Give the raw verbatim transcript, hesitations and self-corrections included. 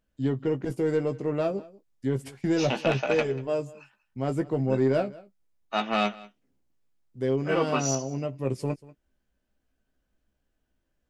Yo creo que estoy del otro lado. Yo estoy de la parte más, más de comodidad, Ajá. de Pero una, pues, una persona